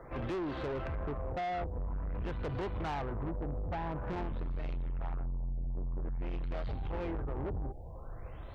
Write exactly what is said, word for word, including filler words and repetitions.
to do. So it's, it's all just a book knowledge. We can fine tune some things. Things that employers are looking for.